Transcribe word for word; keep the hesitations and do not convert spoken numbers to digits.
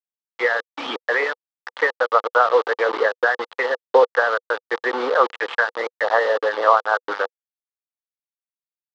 سیاسی هەرێم بچێتە بەغدا و لەگەڵ یاردانی پێ بۆ چارەسەرکردنی ئەو کێشانەی کە هەیە لە نێوان هەردوو